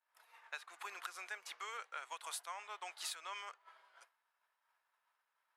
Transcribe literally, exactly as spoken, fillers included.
Est-ce que vous pouvez nous présenter un petit peu euh, votre stand donc, qui se nomme